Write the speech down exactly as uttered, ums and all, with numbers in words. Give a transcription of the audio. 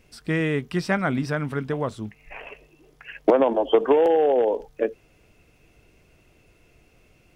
¿Qué, qué se analiza en Frente Guazú? Bueno, nosotros... Eh,